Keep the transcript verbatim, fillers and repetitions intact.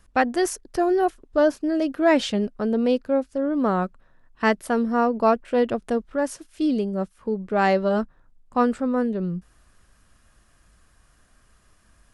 But this tone of personal aggression on the maker of the remark had somehow got rid of the oppressive feeling of Hoopdriver contramundum.